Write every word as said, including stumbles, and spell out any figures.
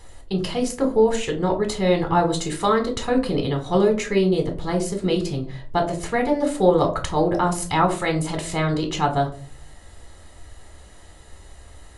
In case the horse should not return, I was to find a token in a hollow tree near the place of meeting, but the thread and the forelock told us our friends had found each other.